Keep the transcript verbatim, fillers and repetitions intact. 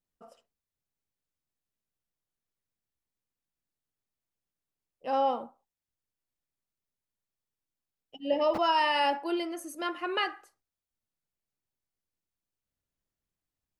اه، اللي هو كل الناس اسمها محمد.